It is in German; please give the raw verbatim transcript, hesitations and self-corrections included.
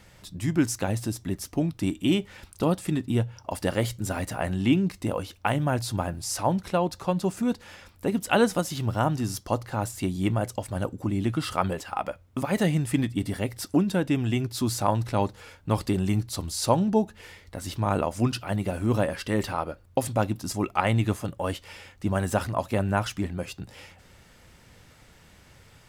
dübelsgeistesblitz punkt de. Dort findet ihr auf der rechten Seite einen Link, der euch einmal zu meinem Soundcloud-Konto führt. Da gibt's alles, was ich im Rahmen dieses Podcasts hier jemals auf meiner Ukulele geschrammelt habe. Weiterhin findet ihr direkt unter dem Link zu Soundcloud noch den Link zum Songbook, das ich mal auf Wunsch einiger Hörer erstellt habe. Offenbar gibt es wohl einige von euch, die meine Sachen auch gern nachspielen möchten.